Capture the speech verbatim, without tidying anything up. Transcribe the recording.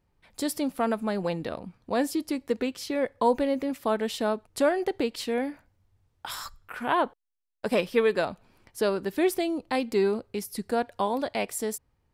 just in front of my window. Once you took the picture, open it in Photoshop, turn the picture. Oh, crap. Okay, here we go. So the first thing I do is to cut all the excess.